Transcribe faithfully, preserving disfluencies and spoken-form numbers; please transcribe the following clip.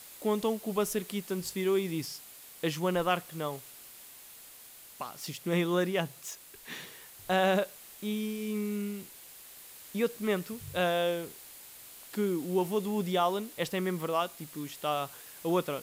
contam que o Buster Keaton se virou e disse: a Joana d'Arc não. Pá, se isto não é hilariante. Uh, e, e outro momento, uh, que o avô do Woody Allen, esta é mesmo verdade, tipo, está, a outra